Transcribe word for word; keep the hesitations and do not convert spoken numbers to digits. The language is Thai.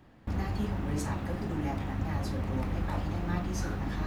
หน้าที่ของบริษัทก็คือดูแลพนักงานส่วนรวมให้ไปให้ได้มากที่สุดนะคะ